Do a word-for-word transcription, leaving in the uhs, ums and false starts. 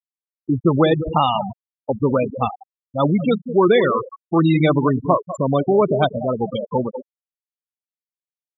is the red palm of the red palm. Now, we just were there for Eating Evergreen Park, so I'm like, well, what the heck, I gotta go back over there.